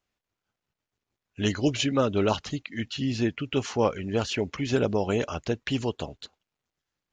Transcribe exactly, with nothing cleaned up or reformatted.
Les groupes humains de l'Arctique utilisaient toutefois une version plus élaborée à tête pivotante.